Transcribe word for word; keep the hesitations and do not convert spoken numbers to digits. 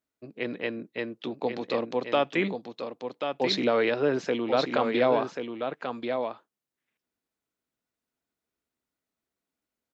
en, en, en tu computador en, portátil, en tu computador portátil, o si la veías del celular, si cambiaba. Del celular cambiaba.